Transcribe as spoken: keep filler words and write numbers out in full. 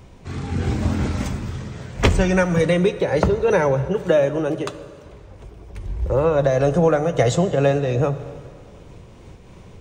xê năm thì đem biết chạy xuống cái nào rồi, nút đề luôn anh chị. Đó, đề lên cái vô lăng nó chạy xuống chạy lên liền không.